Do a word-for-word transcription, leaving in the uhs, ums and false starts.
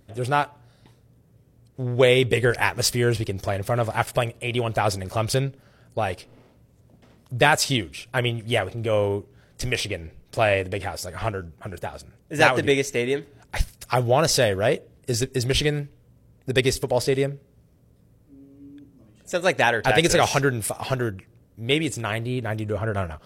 There's not way bigger atmospheres we can play in front of after playing eighty-one thousand in Clemson. Like, that's huge. I mean, yeah, we can go to Michigan, play the big house, like one hundred, one hundred thousand. Is that, that the biggest be, stadium? I I want to say, right? Is it, is Michigan the biggest football stadium? Sounds like that or Texas. I think it's like one hundred, one hundred, maybe it's ninety, ninety to one hundred, I don't know.